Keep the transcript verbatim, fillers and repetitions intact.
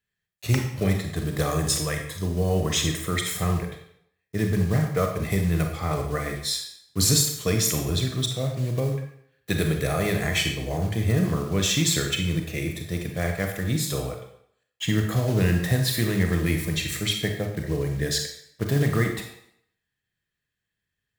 Kate pointed the medallion's light to the wall where she had first found it. It had been wrapped up and hidden in a pile of rags. Was this the place the lizard was talking about? Did the medallion actually belong to him, or was she searching in the cave to take it back after he stole it? She recalled an intense feeling of relief when she first picked up the glowing disc, but then a great